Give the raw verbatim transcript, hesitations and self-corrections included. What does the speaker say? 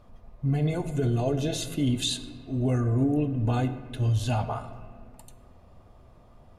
Many of the largest fiefs were ruled by Tozama.